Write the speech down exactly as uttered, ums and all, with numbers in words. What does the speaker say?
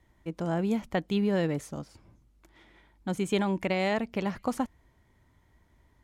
que todavía está tibio de besos. Nos hicieron creer que las cosas